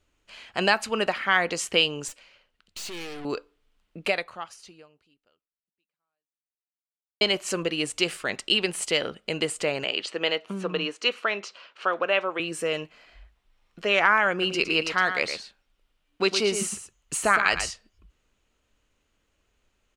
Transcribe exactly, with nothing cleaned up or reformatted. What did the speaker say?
And that's one of the hardest things to get across to young people. The minute somebody is different, even still in this day and age, the minute mm. somebody is different for whatever reason, they are immediately, immediately a target, a target which, which is, is sad. sad.